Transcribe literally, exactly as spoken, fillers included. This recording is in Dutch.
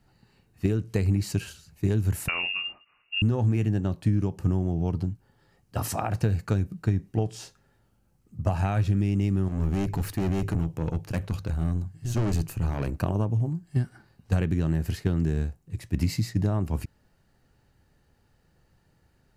veel technischer, veel vervuilder, nog meer in de natuur opgenomen worden. Dat vaartuig kan je, kan je plots bagage meenemen om een week of twee weken op, op trektocht te gaan. Ja. Zo is het verhaal in Canada begonnen. Ja. Daar heb ik dan in verschillende expedities gedaan. Van